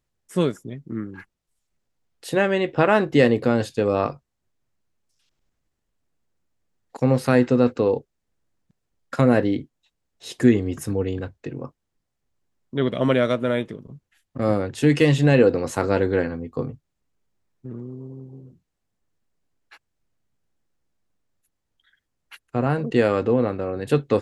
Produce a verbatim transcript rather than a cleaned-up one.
そうですね。うん。ちなみにパランティアに関しては、このサイトだとかなり低い見積もりになってるわ。どういうこと？あんまり上がってないってこと？うん、中堅シナリオでも下がるぐらいの見込み。うーん。パランティアはどうなんだろうね。ちょっと